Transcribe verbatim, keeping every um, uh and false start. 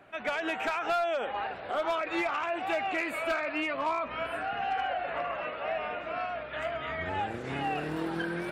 Geile Karre! Aber die alte Kiste, die rockt!